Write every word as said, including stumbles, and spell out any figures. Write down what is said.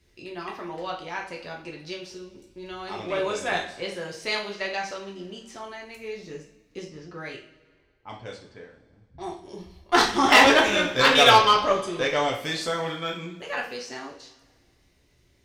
You know, I'm from Milwaukee. I'll take y'all to get a gym suit. You know what I mean? Wait, what's that? It's a sandwich that got so many meats on that nigga. It's just, it's just great. I'm pescatarian. Uh-uh. I need all my protein. They got a fish sandwich or nothing? They got a fish sandwich.